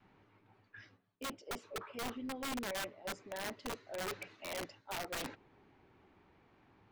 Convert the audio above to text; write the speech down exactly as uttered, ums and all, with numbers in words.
It is occasionally known as mountain oak and iron.